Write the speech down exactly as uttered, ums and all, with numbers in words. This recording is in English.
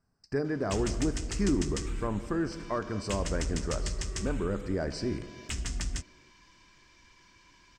Extended hours with Cube from First Arkansas Bank and Trust. Member F D I C.